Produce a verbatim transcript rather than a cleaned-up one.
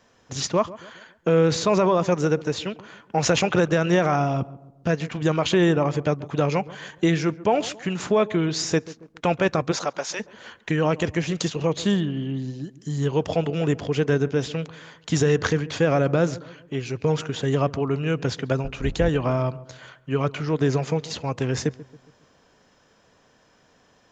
d'histoire, euh, sans avoir à faire des adaptations, en sachant que la dernière a pas du tout bien marché et leur a fait perdre beaucoup d'argent. Et je pense qu'une fois que cette tempête un peu sera passée, qu'il y aura quelques films qui sont sortis, ils, ils reprendront les projets d'adaptation qu'ils avaient prévu de faire à la base. Et je pense que ça ira pour le mieux parce que bah, dans tous les cas, il y aura, il y aura toujours des enfants qui seront intéressés